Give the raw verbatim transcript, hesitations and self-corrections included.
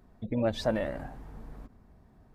行きましたね。